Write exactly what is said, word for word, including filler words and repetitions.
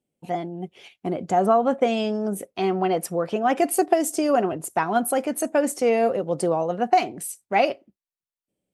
and it does all the things. And when it's working like it's supposed to, and when it's balanced like it's supposed to, it will do all of the things, right?